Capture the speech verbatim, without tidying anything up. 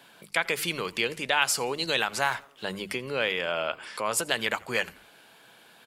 Các cái phim nổi tiếng thì đa số những người làm ra là những cái người uh, có rất là nhiều đặc quyền.